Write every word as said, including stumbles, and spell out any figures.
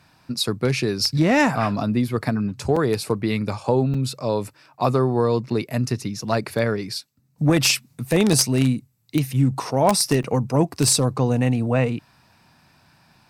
or bushes. Yeah. Um, and these were kind of notorious for being the homes of otherworldly entities like fairies. Which famously, if you crossed it or broke the circle in any way,